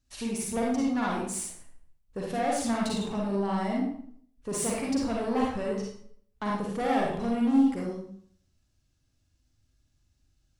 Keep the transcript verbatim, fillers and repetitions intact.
three splendid knights, the first mounted upon a lion, the second upon a leopard, and the third upon an eagle.